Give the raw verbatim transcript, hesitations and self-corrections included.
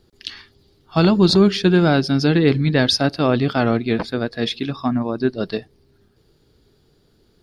حالا بزرگ شده و از نظر علمی در سطح عالی قرار گرفته و تشکیل خانواده داده